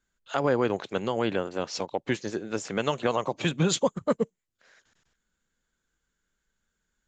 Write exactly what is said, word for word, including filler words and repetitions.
Ah ouais, ouais, donc maintenant, oui, il a- c'est encore plus, nécess- c'est maintenant qu'il en a encore plus besoin.